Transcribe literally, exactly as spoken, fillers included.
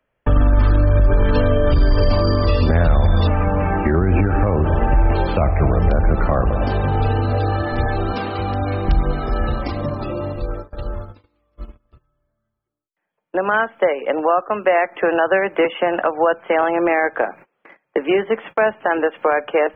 Now, here is your host, Doctor Rebecca Carlin. Namaste, and welcome back to another edition of What's Ailing America. The views expressed on this broadcast